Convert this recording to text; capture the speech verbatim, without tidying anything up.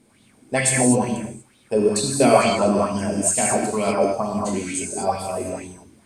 Next morning, there were two thousand development men scattered throughout the pine trees of Alpha.